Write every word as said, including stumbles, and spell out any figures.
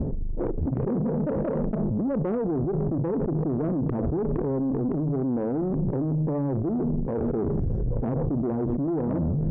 Wir beide sitzen heute zusammen, Patrick, in, in unserem neuen N R W-Office. Dazu gleich mehr.